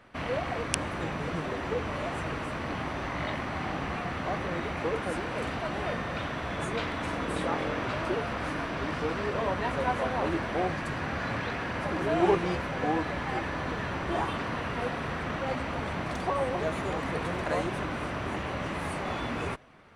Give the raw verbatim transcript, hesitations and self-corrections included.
Peraí.